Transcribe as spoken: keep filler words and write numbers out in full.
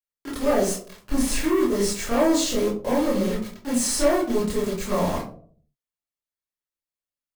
'Twas who threw this troll shape over me and sold me to the troll.